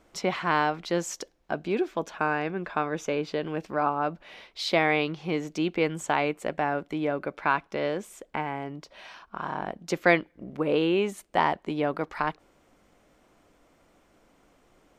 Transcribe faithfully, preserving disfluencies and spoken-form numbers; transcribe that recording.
to have just a beautiful time and conversation with Rob, sharing his deep insights about the yoga practice and uh, different ways that the yoga practice